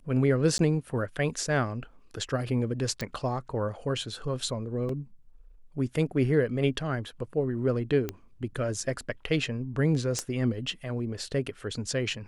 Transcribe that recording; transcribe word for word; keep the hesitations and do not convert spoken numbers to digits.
When we are listening for a faint sound, the striking of a distant clock or a horse's hoofs on the road, we think we hear it many times before we really do, because expectation brings us the image and we mistake it for sensation.